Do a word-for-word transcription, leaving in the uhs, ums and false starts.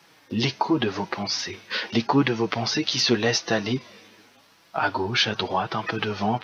l'écho de vos pensées, l'écho de vos pensées qui se laissent aller à gauche, à droite, un peu devant,